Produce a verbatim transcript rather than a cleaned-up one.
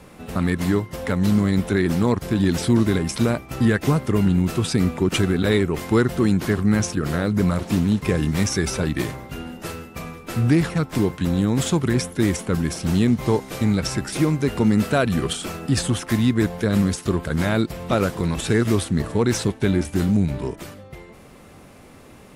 A medio camino entre el norte y el sur de la isla, y a cuatro minutos en coche del Aeropuerto Internacional de Martinica y Necessaire. Deja tu opinión sobre este establecimiento en la sección de comentarios, y suscríbete a nuestro canal para conocer los mejores hoteles del mundo.